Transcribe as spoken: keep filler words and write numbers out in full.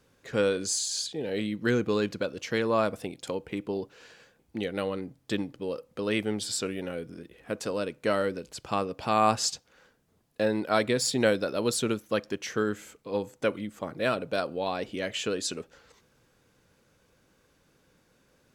because, you know, he really believed about the tree alive. I think he told people, you know, no one didn't believe him, so sort of, you know, had to let it go, that's part of the past. And I guess, you know, that that was sort of like the truth of that you find out about why he actually sort of